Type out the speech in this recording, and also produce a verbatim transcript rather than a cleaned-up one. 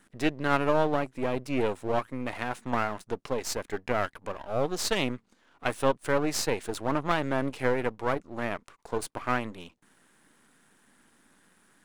did not at all like the idea of walking the half mile to the place after dark, but all the same, I felt fairly safe as one of my men carried a bright lamp close behind me.